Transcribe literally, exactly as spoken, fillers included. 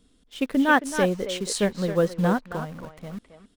She could not say that she certainly was not going with him.